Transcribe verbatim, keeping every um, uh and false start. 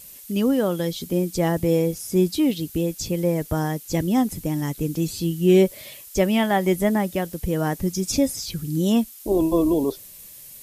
New York 了是点加别戏剧里边起来吧，怎么样子点啦？点这些语，怎么样啦？你在那角度陪娃，头几七十九年。录录录录。